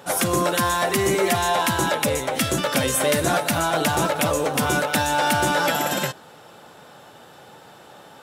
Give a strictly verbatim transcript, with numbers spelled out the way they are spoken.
सुनारिया में कैसे रखला कौ भाता।